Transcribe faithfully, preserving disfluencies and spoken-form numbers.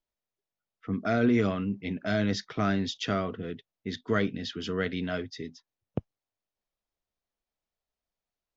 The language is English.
From early on in Ernest Cline's childhood, his greatness was already noted.